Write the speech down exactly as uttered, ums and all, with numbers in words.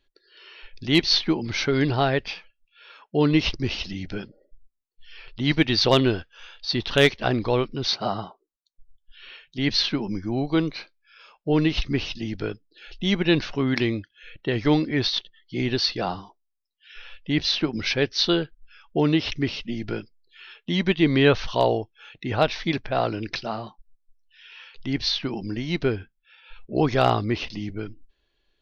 Lebst du um Schönheit, o nicht mich liebe. Liebe die Sonne, sie trägt ein goldnes Haar. Lebst du um Jugend, o nicht mich liebe. Liebe den Frühling, der jung ist jedes Jahr. Liebst du um Schätze, o nicht mich liebe. Liebe die Meerfrau, die hat viel Perlen klar. Liebst du um Liebe, o ja, mich liebe.